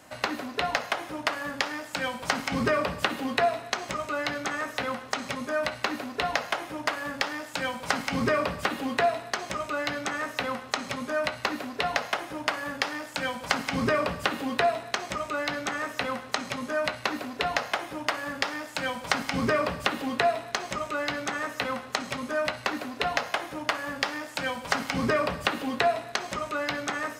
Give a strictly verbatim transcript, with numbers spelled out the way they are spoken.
Se fudeu, o problema é seu. Se fudeu, se fudeu, o problema é seu. Se fudeu, se fudeu, o problema é seu. Se fudeu, se fudeu, o problema é seu. Se fudeu, se fudeu, o problema é seu. Se fudeu, se fudeu, o problema é seu. Se fudeu, se fudeu, o problema é seu. Se fudeu, se fudeu, o problema é seu. Se fudeu, se fudeu, o problema é seu. Se fudeu, se fudeu, o problema é seu.